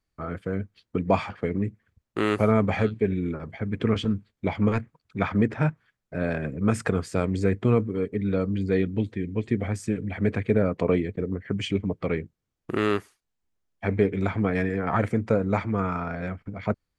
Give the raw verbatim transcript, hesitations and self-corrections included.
آه، فاهم، بالبحر، فاهمني. امم. فانا بحب ال... بحب التونه عشان لحمات لحمتها آه ماسكه نفسها، مش زي التونه ب... ال- مش زي البلطي البلطي بحس لحمتها كده طريه كده، ما بحبش اللحمه الطريه. امم. بحب اللحمه، يعني عارف انت اللحمه، حتى